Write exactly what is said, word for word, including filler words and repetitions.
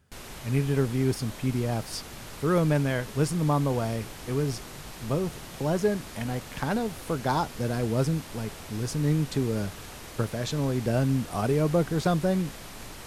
I needed to review some P D Fs. Threw them in there, listened to them on the way. It was both pleasant, and I kind of forgot that I wasn't like listening to a professionally done audiobook or something.